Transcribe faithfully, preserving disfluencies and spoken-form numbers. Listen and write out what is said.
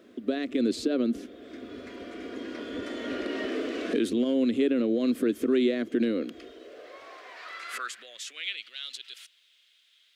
Back in the seventh. His lone hit in a one for three afternoon. First ball swinging, he grounds it to